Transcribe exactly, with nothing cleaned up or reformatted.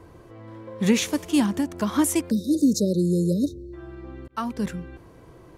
रिश्वत की आदत कहाँ से कहाँ ली जा रही है यार। आओ तरुण।